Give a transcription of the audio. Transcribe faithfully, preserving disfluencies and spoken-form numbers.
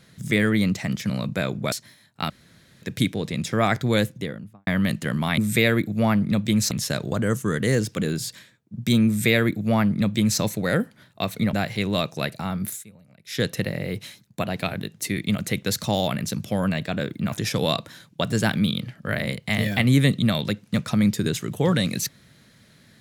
very intentional about what uh, the people they interact with, their environment, their mind. Very one, you know, being mindset, whatever it is, but it is being very one, you know, being self-aware of, you know, that, hey, look, like I'm feeling like shit today, but I got to, you know, take this call and it's important. I got to, you know, to show up. What does that mean? Right. And, yeah. and even, you know, like, you know, coming to this recording, it's